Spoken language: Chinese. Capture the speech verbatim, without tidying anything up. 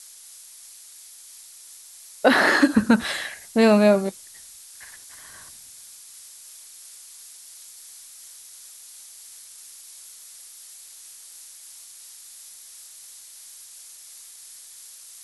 没有没有没有，